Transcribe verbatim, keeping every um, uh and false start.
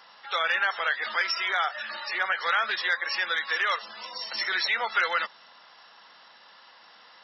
Arena para que el país siga, siga mejorando y siga creciendo el interior. Así que lo hicimos, pero bueno.